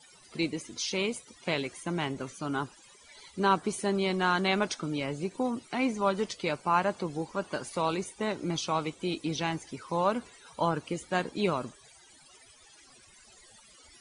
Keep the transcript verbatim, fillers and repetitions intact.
trideset šest Feliksa Mendelsona. Napisan je na nemačkom jeziku, a izvođački aparat obuhvata soliste, mešoviti i ženski hor, orkestar i orgu.